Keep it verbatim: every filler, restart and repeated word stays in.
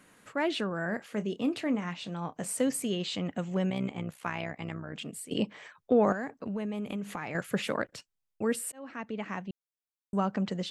treasurer for the International Association of Women in Fire and Emergency, or Women in Fire for short. We're so happy to have you. Welcome to the show.